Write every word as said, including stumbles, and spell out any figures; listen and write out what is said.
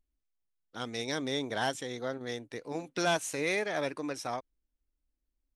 Amén, amén. Gracias igualmente. Un placer haber conversado.